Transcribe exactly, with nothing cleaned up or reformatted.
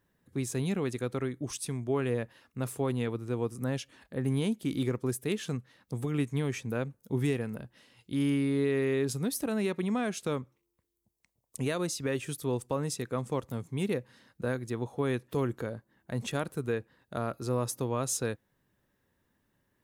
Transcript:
позиционировать, и который уж тем более на фоне вот этой вот, знаешь, линейки игр PlayStation выглядит не очень, да, уверенно. И, с одной стороны, я понимаю, что я бы себя чувствовал вполне себе комфортно в мире, да, где выходит только Uncharted, uh, The Last of Us,